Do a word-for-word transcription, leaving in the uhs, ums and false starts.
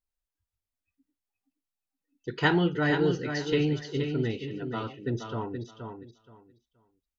The camel drivers exchanged information about Finstorms.